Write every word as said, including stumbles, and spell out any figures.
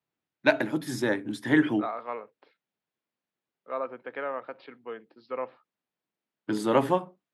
لأ الحوت إزاي؟ مستحيل الحوت. لأ غلط. غلط أنت كده ما خدتش الpoint الزرافة. الزرافة؟